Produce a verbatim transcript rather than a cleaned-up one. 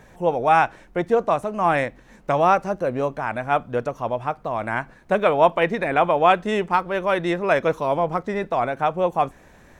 ครัวบอกว่าไปเที่ยวต่อสักหน่อยแต่ว่าถ้าเกิดมีโอกาสนะครับเดี๋ยวจะขอมาพักต่อนะถ้าเกิดว่าไปที่ไหนแล้วแบบว่าที่พักไม่ค่อยดีเท่าไหร่ก็ขอมาพักที่นี่ต่อนะครับเพื่อความ